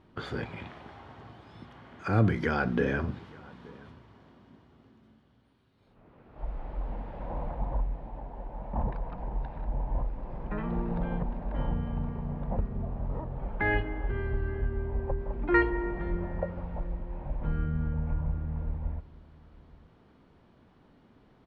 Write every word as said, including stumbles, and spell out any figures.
thinking. I'll be goddamn.